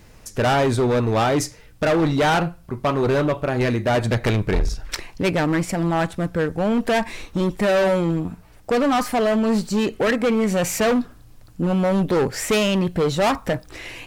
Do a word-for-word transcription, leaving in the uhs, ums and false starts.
trimestrais ou anuais para olhar para o panorama, para a realidade daquela empresa? Legal, Marcelo, uma ótima pergunta. Então, quando nós falamos de organização no mundo C N P J,